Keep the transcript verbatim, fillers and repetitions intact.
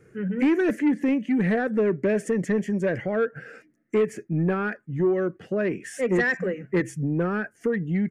Mm-hmm. Even if you think you have their best intentions at heart, it's not your place. Exactly. It's, it's not for you